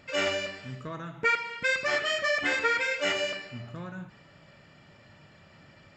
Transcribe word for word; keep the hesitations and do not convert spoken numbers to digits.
Ancora. Ancora.